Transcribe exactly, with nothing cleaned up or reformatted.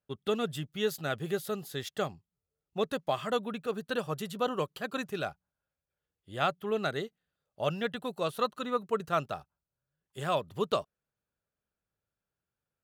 ନୂତନ G P S navigation system ମୋତେ ପାହାଡ଼ଗୁଡ଼ିକ ଭିତରେ ହଜିଯିବାରୁ ରକ୍ଷା କରିଥିଲା, ୟା ତୁଳନାରେ ଅନ୍ୟଟିକୁ କସରତ୍ କରିବାକୁ ପଡ଼ିଥାନ୍ତା। ଏହା ଅଦ୍ଭୁତ!